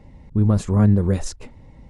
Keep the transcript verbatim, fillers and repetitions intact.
We must run the risk.